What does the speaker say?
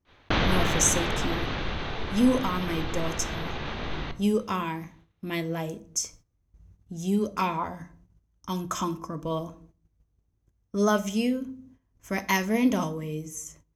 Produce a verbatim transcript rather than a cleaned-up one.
nor forsake you. You are my daughter. You are my light. You are unconquerable. Love you forever and always.